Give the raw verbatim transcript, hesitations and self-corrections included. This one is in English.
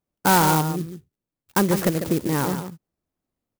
Um, I'm just going to tweet now.